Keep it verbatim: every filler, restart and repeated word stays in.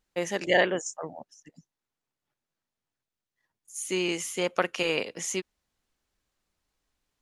Es el día de los Star Wars, sí. Sí, sí, porque sí